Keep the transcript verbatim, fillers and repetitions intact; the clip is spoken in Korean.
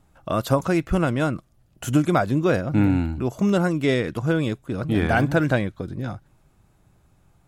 어, 정확하게 표현하면 두들겨 맞은 거예요. 음. 그리고 홈런 한 개도 허용했고요. 예. 난타를 당했거든요.